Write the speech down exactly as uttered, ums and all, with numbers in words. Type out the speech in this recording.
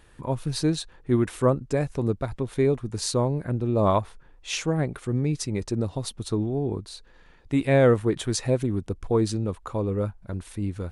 Officers who would front death on the battlefield with a song and a laugh shrank from meeting it in the hospital wards, the air of which was heavy with the poison of cholera and fever.